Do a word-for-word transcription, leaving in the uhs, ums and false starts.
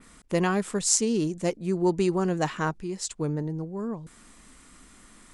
then I foresee that you will be one of the happiest women in the world.